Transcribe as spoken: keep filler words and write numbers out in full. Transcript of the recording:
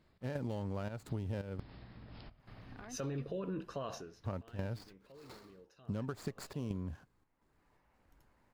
At long last, we have some important classes. Podcast number sixteen.